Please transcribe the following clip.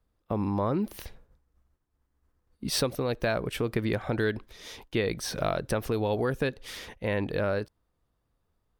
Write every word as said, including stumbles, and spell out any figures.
a month, something like that, which will give you one hundred gigs. Uh, definitely well worth it. And uh,